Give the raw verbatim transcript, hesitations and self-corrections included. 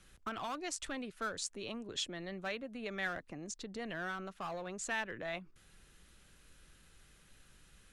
On August twenty-first, the Englishmen invited the Americans to dinner on the following Saturday.